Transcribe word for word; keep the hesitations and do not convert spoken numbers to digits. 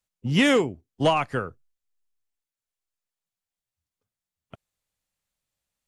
You, Locker.